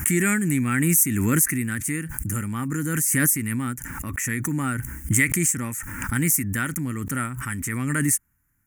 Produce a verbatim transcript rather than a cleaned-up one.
किरण निमाणी सिल्वर स्क्रीनाचेर धर्मा ब्रदर्स ह्या सिनेमांत अक्षय कुमार, जॅकी श्रॉफ आनी सिद्धार्थ मल्होत्रा हांचे वांगडा दिस